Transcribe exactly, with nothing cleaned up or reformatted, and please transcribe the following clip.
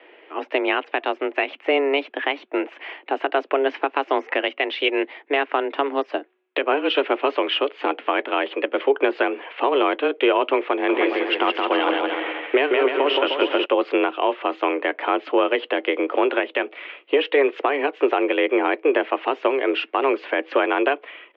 Aus dem Jahr zweitausendsechzehn nicht rechtens. Das hat das Bundesverfassungsgericht entschieden. Mehr von Tom Husse. Der bayerische Verfassungsschutz hat weitreichende Befugnisse. V-Leute, die Ortung von Handys, Staatstrojaner. Mehrere Vorschriften verstoßen nach Auffassung der Karlsruher Richter gegen Grundrechte. Hier stehen zwei Herzensangelegenheiten der Verfassung im Spannungsfeld zueinander.